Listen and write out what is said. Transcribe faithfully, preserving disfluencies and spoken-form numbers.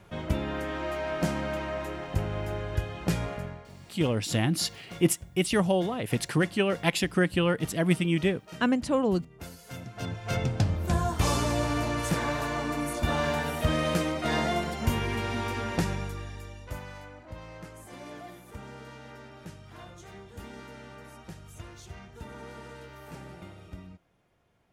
Sense, it's it's your whole life. It's curricular, extracurricular, it's everything you do. I'm in total